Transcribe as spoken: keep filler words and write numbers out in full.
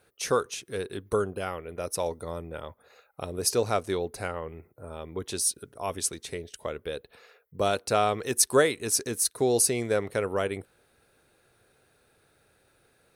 church. It, it burned down, and that's all gone now. Um, they still have the old town, um, which has obviously changed quite a bit. But um, it's great. It's it's cool seeing them kind of riding